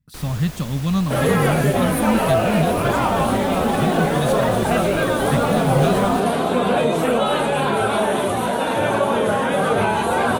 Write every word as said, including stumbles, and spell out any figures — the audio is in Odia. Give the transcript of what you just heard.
ଶହେ ଚଉବନ ନମ୍ବର